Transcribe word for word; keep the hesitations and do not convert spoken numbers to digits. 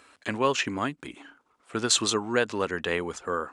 And well she might be, for this was a red-letter day with her.